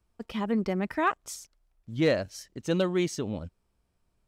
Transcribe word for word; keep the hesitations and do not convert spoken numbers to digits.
Cabin Democrats? Yes, it's in the recent one.